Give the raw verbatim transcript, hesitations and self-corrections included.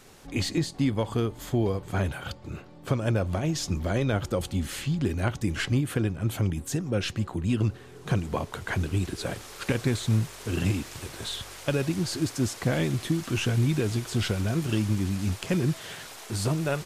Es ist die Woche vor Weihnachten. Von einer weißen Weihnacht, auf die viele nach den Schneefällen Anfang Dezember spekulieren, kann überhaupt gar keine Rede sein. Stattdessen regnet es. Allerdings ist es kein typischer niedersächsischer Landregen, wie wir ihn kennen, sondern